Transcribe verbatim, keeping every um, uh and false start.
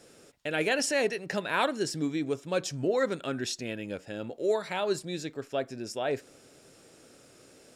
And I gotta say, I didn't come out of this movie with much more of an understanding of him or how his music reflected his life.